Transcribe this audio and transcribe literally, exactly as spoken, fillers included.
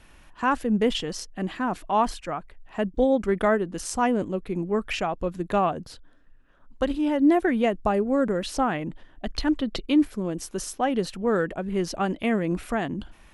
Half ambitious and half awestruck, had Bold regarded the silent-looking workshop of the gods, but he had never yet by word or sign attempted to influence the slightest word of his unerring friend.